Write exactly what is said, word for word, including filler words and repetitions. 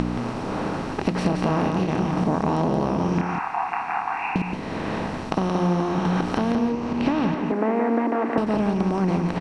except that, you know, we're all alone. Uh, and yeah, you may or may not feel better in the morning.